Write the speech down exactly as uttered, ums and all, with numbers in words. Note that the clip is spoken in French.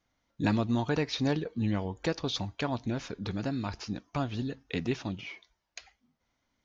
L'amendement rédactionnel numéro quatre cent quarante-neuf de Madame Martine Pinville est défendu.